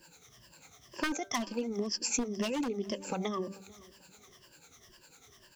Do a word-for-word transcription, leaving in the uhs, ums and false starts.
Further targeting moves seem very limited for now.